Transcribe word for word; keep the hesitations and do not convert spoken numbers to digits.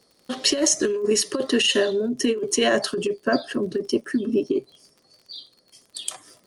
Plusieurs pièces de Maurice Pottecher montées au Théâtre du Peuple ont été publiées.